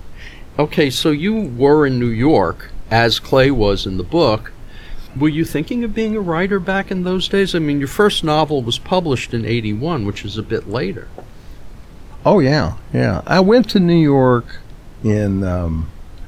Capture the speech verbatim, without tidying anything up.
Okay, so you were in New York, as Clay was in the book. Were you thinking of being a writer back in those days? I mean, your first novel was published in eighty-one, which is a bit later. Oh, yeah, yeah. I went to New York in um,